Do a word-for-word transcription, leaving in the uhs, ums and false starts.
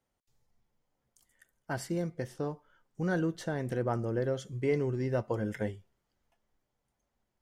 Así empezó una lucha entre bandoleros bien urdida por el rey.